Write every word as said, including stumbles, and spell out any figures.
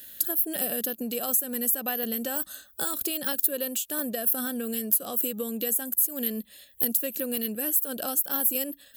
Treffen erörterten die Außenminister beider Länder auch den aktuellen Stand der Verhandlungen zur Aufhebung der Sanktionen, Entwicklungen in West- und Ostasien